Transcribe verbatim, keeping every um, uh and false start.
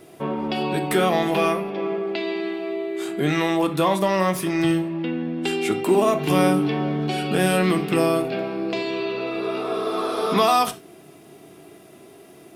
Les cœurs en bras, une ombre danse dans l'infini. Je cours après, mais elle me plaque. Marche.